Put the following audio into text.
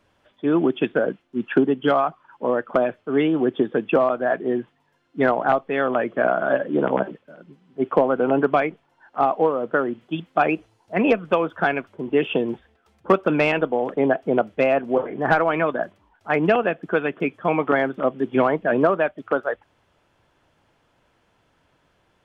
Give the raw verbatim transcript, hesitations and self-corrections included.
two, which is a retreated jaw, or a class three, which is a jaw that is, you know, out there like, uh, you know, uh, they call it an underbite, uh, or a very deep bite. Any of those kind of conditions put the mandible in a, in a bad way. Now, how do I know that? I know that because I take tomograms of the joint. I know that because I